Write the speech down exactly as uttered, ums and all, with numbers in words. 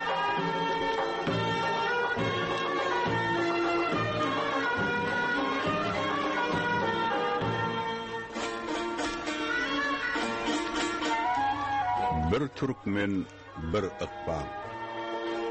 Bir Türkmen, bir iqbal.